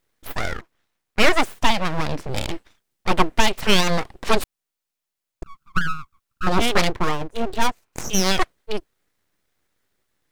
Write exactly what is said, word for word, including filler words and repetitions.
So, there's a statement made to me. Like a big-time punch. On the sweaty points. You just... Yeah.